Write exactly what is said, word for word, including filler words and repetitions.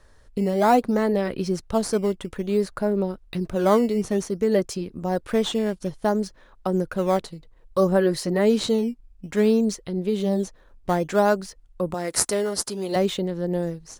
In a like manner, it is possible to produce coma and prolonged insensibility by pressure of the thumbs on the carotid, or hallucination, dreams and visions by drugs or by external stimulation of the nerves.